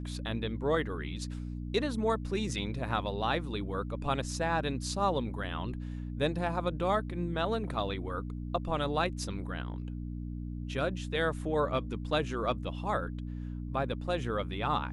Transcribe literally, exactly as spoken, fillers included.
works and embroideries, it is more pleasing to have a lively work upon a sad and solemn ground than to have a dark and melancholy work upon a lightsome ground. Judge therefore of the pleasure of the heart by the pleasure of the eye.